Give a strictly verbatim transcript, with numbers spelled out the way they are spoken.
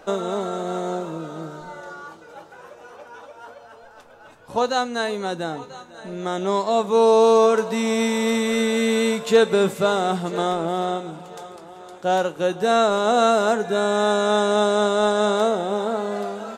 خودم نیومدم، منو آوردی که بفهمم غرق دردم.